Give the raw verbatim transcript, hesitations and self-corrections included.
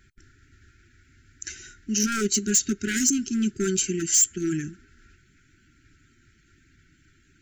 Джой, у тебя что, праздники не кончились, что ли?